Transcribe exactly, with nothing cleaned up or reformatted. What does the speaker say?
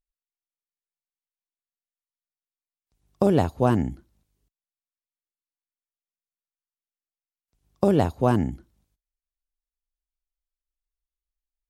Hola, Juan. Hola, Juan.